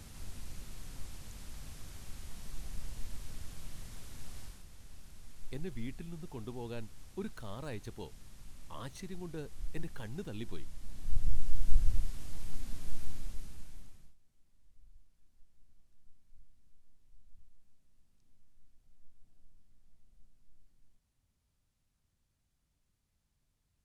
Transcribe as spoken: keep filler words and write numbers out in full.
എന്നെ വീട്ടിൽ നിന്ന് കൊണ്ടുപോകാൻ ഒരു കാർ അയച്ചപ്പോ ആശ്ചര്യം കൊണ്ട് എന്റെ കണ്ണ് തള്ളിപ്പോയി.